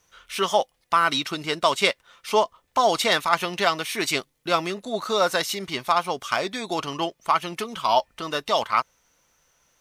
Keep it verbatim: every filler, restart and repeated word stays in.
事后，巴黎春天道歉，说抱歉发生这样的事情，两名顾客在新品发售排队过程中发生争吵，正在调查。